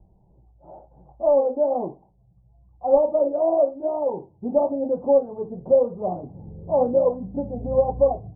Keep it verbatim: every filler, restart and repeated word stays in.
Oh no! Oh no! He got me in the corner with the clothesline. Oh no, he's picking you up up.